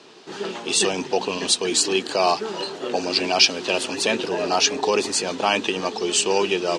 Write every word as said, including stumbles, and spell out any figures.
i s ovim poklonom svojih slika pomaže i našem veteranskom centru, našim korisnicima, braniteljima koji su ovdje da